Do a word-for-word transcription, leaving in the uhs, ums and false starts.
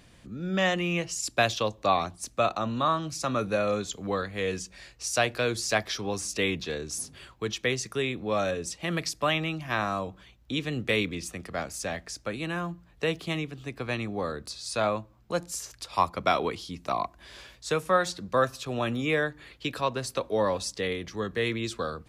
many special thoughts, but among some of those were his psychosexual stages, which basically was him explaining how even babies think about sex, but you know, they can't even think of any words. So let's talk about what he thought. So first, birth to one year, he called this the oral stage, where babies were